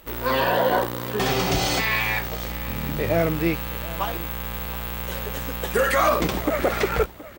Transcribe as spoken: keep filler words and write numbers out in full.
Hey, Adam D. Here it goes!